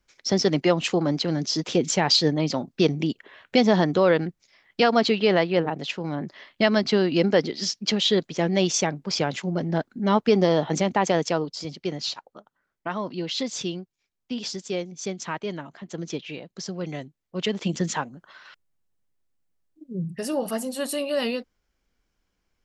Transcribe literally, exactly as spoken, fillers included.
甚至你不用出门就能知天下事的那种便利，变成很多人要么就越来越懒得出门，要么就原本就是就是比较内向，不喜欢出门的，然后变得很像大家的交流之间就变得少了，然后有事情第一时间先查电脑看怎么解决，不是问人，我觉得挺正常的。嗯，可是我发现就是最近越来越